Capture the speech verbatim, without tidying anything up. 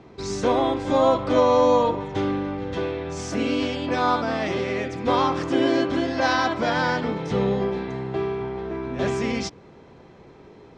Som forgår, sin Name hat Macht über Leben und Tod. Es ist